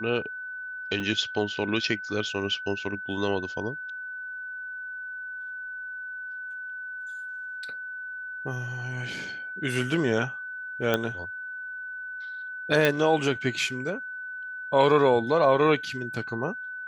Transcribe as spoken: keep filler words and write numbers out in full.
Sonra önce sponsorluğu çektiler, sonra sponsorluk bulunamadı falan. Ay, ay. Üzüldüm ya. Yani. Falan. E ne olacak peki şimdi? Aurora oldular. Aurora kimin takımı?